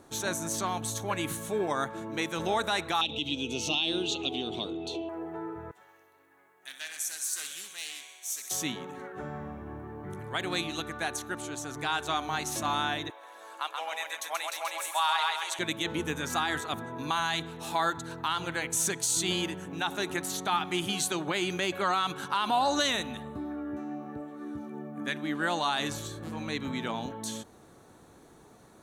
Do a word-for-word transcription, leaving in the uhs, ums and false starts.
It says in Psalms twenty-four, may the Lord thy God give you the desires of your heart. And then it says, so you may succeed. And right away you look at that scripture, it says, God's on my side. I'm going into twenty twenty-five. He's going to give me the desires of my heart. I'm going to succeed. Nothing can stop me. He's the way maker. I'm, I'm all in. And then we realize, well, maybe we don't.